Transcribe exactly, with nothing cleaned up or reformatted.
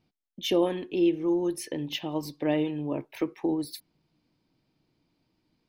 John A. Rhodes and Charles Brown were proposed.